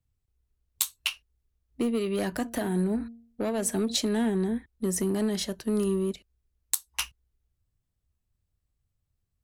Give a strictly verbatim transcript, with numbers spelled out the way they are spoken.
bibiri byakataano wabazamu kinaana nizingana ashatu n'ibiri.